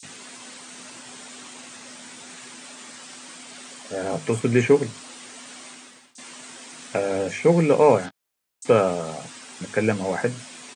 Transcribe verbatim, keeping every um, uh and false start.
آآ تقصد ليه شغل؟ آآ الشغل آه يعني لسه مكلّم مع واحد